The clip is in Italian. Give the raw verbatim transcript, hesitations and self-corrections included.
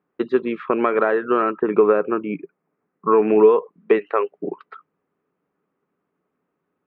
legge di riforma agraria durante il governo di Rómulo Betancourt.